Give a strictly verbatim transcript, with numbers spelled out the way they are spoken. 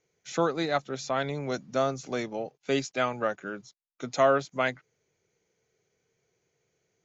Shortly after signing with Dunn's label, Face Down Records, guitarist Mike